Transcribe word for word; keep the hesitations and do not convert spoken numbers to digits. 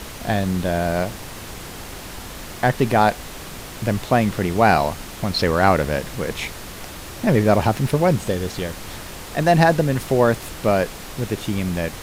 and uh, actually got them playing pretty well once they were out of it, which yeah, maybe that'll happen for Wednesday this year. And then had them in fourth, but with a team that